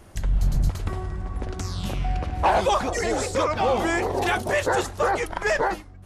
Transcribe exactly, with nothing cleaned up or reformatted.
Fuck you, you son of a bitch! That bitch just fucking bit me!